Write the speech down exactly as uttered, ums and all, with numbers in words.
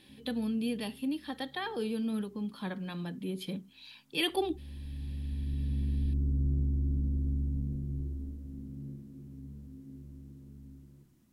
এটা মন দিয়ে দেখেনি খাতাটা, ওই জন্য ওরকম খারাপ নাম্বার দিয়েছে। এরকম